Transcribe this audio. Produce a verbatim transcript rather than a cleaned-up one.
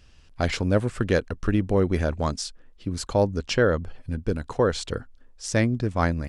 I shall never forget a pretty boy we had once. He was called the Cherub and had been a chorister, sang divinely.